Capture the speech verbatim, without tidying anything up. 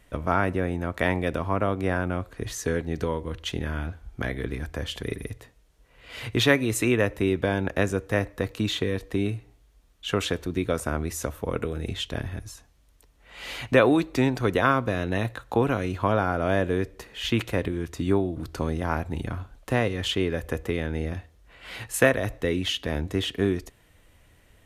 A vágyainak, enged a haragjának, és szörnyű dolgot csinál, megöli a testvérét. És egész életében ez a tette kísérti, sose tud igazán visszafordulni Istenhez. De úgy tűnt, hogy Ábelnek korai halála előtt sikerült jó úton járnia, teljes életet élnie. Szerette Istent és őt,